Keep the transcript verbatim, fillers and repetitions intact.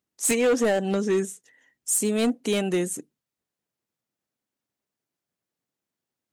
Sí, o sea, no sé si me entiendes.